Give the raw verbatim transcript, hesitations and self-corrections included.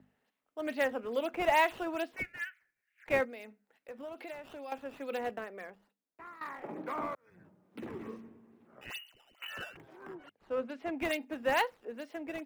Let me tell you something. Little kid Ashley would have seen this. Scared me. If little kid Ashley watched this, she would have had nightmares. So is this him getting possessed? Is this him getting